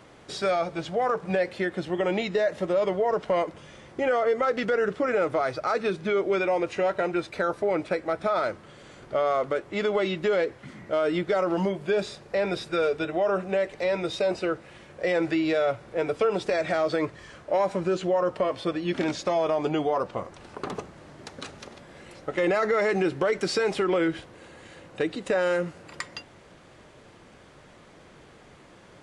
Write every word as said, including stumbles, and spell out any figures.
This, uh, this water neck here, because we're going to need that for the other water pump. You know, it might be better to put it in a vise. I just do it with it on the truck. I'm just careful and take my time. Uh, but either way you do it, uh, you've got to remove this and this, the the water neck and the sensor and the uh, and the thermostat housing off of this water pump so that you can install it on the new water pump. Okay, now go ahead and just break the sensor loose. Take your time.